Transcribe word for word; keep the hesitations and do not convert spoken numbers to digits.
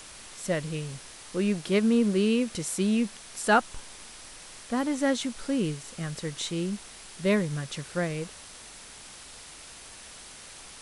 said he. "Will you give me leave to see you sup?" "That is as you please," answered she, very much afraid.